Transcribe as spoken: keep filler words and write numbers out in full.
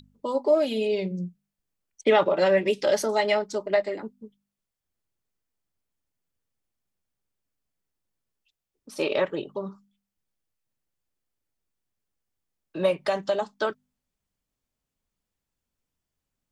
poco y sí me acuerdo haber visto esos bañados en chocolate blanco. Sí, es rico. Me encantan las tortas.